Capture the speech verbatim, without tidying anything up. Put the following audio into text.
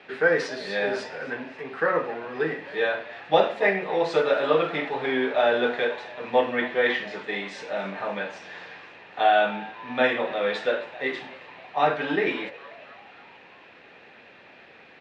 Your face is, yeah. is an incredible relief. Yeah. One thing also that a lot of people who uh, look at modern recreations of these um, helmets um, may not know is that it's, I believe,